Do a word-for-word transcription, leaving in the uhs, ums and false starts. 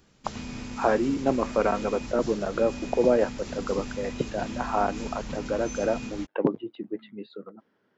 hari n'amafaranga batabonaga kuko bayafataga bakayashyira n'ahantu atagaragara mu bitabo by'ikigo cy'imisoro n'amahoro